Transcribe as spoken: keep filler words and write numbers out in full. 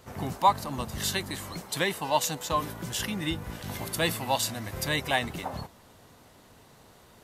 Compact omdat hij geschikt is voor twee volwassen personen, misschien drie, of twee volwassenen met twee kleine kinderen.